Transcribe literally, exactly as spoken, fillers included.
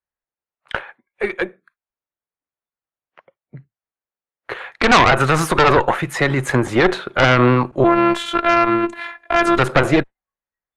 Äh, äh, genau, also das ist sogar so offiziell lizenziert ähm, und ähm, also das basiert